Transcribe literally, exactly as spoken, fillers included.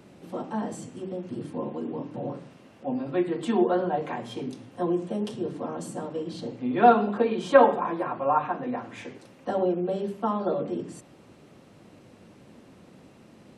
For us, even before we were born. 我们为着救恩来感谢你。And we thank you for our salvation. 也愿我们可以效法亚伯拉罕的样式。That we may follow these.